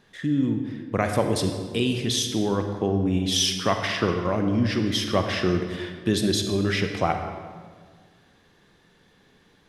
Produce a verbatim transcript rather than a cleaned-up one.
to what I thought was an ahistorically structured or unusually structured business ownership platform.